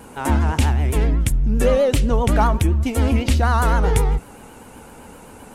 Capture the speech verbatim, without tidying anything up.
There's no competition.